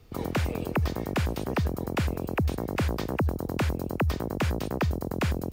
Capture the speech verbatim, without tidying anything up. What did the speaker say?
Cocaine, physical pain, physical pain.